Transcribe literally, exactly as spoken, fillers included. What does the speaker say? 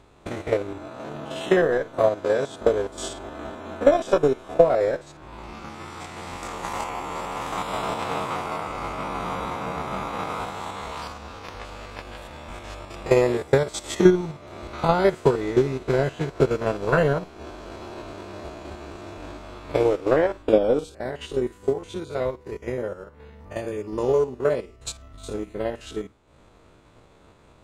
you can hear it on this, but it's relatively quiet. And if that's too high for you, you can actually put it on ramp. And what ramp does actually forces out the air at a lower rate, so you can actually